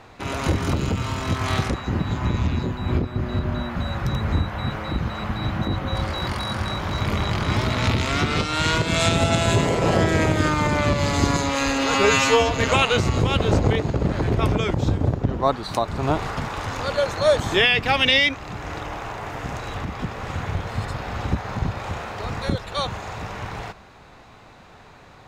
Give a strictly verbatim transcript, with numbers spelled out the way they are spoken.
My rudder's, rudder's a bit come loose. Your rudder's fucked, isn't it? Rudder's loose. Yeah, coming in.